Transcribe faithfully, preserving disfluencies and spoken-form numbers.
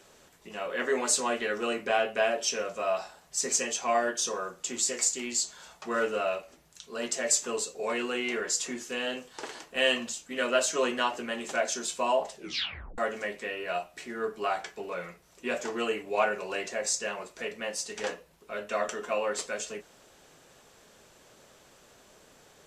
you know, every once in a while you get a really bad batch of uh, six inch hearts or two sixties where the latex feels oily or it's too thin, and you know, that's really not the manufacturer's fault. It's hard to make a uh, pure black balloon. You have to really water the latex down with pigments to get a darker color, especially